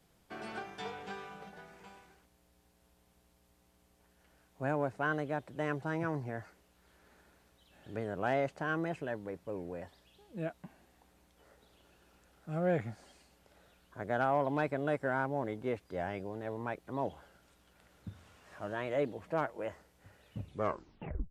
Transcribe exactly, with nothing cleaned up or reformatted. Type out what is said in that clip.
Well, we finally got the damn thing on here. It'll be the last time this will ever be fooled with. Yeah, I reckon. I got all the making liquor I wanted just yet. I ain't gonna never make no more. Cause I ain't able to start with. But